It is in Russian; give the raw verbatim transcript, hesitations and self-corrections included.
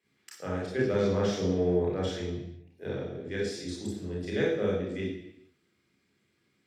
А теперь даже нашему нашей, э, версии искусственного интеллекта медведь